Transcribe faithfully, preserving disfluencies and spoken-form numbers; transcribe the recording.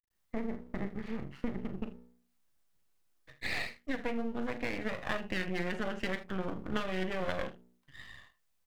Yo tengo un post que dice Antier Nieve Social Club, lo voy a llevar.